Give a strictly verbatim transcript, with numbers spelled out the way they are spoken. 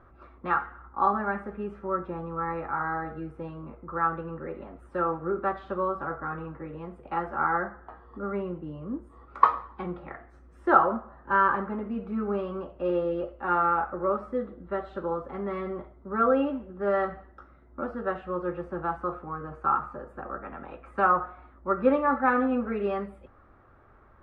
Now, all my recipes for January are using grounding ingredients. So root vegetables are grounding ingredients, as are green beans and carrots. So uh, I'm going to be doing a uh, roasted vegetables, and then really the roasted vegetables are just a vessel for the sauces that we're going to make. So we're getting our grounding ingredients.